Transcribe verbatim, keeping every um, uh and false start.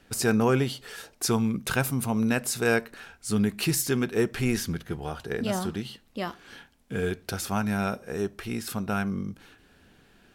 Du hast ja neulich zum Treffen vom Netzwerk so eine Kiste mit L Ps mitgebracht, erinnerst ja. du dich? Ja. Äh, das waren ja L Ps von deinem